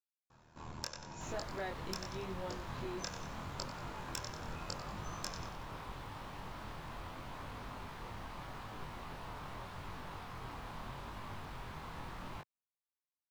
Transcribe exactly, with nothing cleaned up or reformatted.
Set red in U one, please.